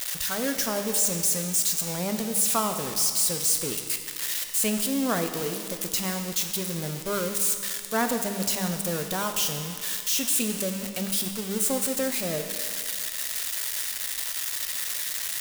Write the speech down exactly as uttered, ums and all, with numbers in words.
entire tribe of Simpsons to the land of its fathers, so to speak, thinking rightly that the town which had given them birth, rather than the town of their adoption, should feed them and keep a roof over their head,